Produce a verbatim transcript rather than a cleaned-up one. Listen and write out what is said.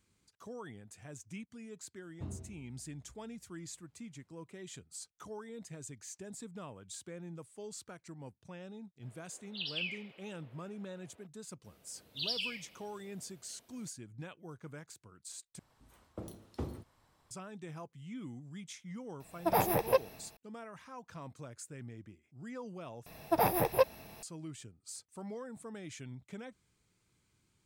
Corient has deeply experienced teams in twenty-three strategic locations. Corient has extensive knowledge spanning the full spectrum of planning, investing, lending, and money management disciplines. Leverage Corient's exclusive network of experts to designed to help you reach your financial goals, no matter how complex they may be. Real Wealth Solutions. For more information, connect